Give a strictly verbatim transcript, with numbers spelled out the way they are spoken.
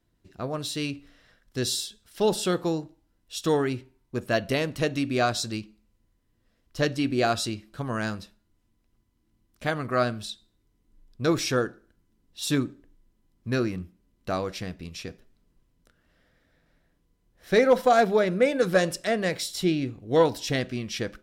I want to see this full circle story with that damn Ted DiBiase. Ted DiBiase, come around. Cameron Grimes, no shirt, suit, million dollar championship. Fatal five-way main event N X T World Championship.